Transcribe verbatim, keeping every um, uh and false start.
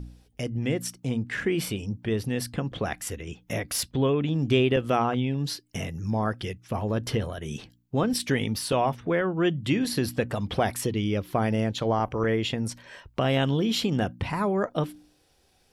Amidst increasing business complexity, exploding data volumes, and market volatility, OneStream software reduces the complexity of financial operations by unleashing the power of